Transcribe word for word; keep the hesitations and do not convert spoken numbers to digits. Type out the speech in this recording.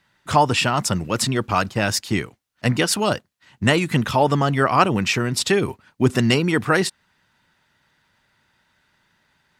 Call the shots on what's in your podcast queue. And guess what? Now you can call them on your auto insurance too with the Name Your Price.